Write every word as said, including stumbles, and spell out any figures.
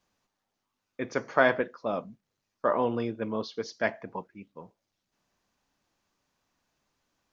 It's a private club for only the most respectable people.